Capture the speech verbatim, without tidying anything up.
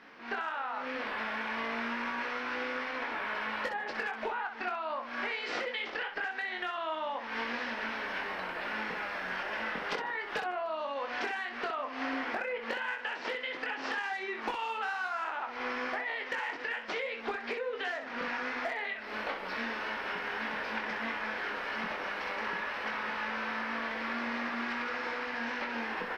Stop! Destra quattro, in sinistra tre meno. cento, cento, ritarda a sinistra sei, vola. E destra cinque, chiude. E...